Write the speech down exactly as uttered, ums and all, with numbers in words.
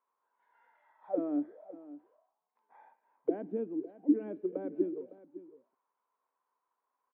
Uh, baptism. We're going to have some baptism.